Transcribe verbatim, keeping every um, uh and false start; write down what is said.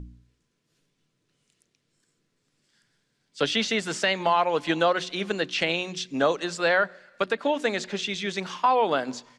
So she sees the same model. If you'll notice, even the change note is there. But the cool thing is, because she's using HoloLens,